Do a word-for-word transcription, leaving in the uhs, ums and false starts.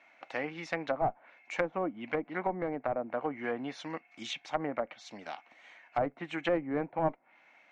대희생자가 최소 이백칠 명에 달한다고 유엔이 이십삼 일 밝혔습니다. 아이티 주재 유엔 통합